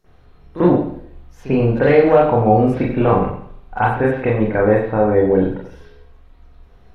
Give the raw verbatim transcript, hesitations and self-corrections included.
Tú, sin tregua como un ciclón, haces que mi cabeza dé vueltas.